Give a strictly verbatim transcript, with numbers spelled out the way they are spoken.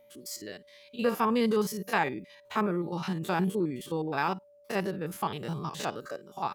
主持人。一个方面就是在于他们如果很专注于说我要在这边放一个很好笑的梗的话，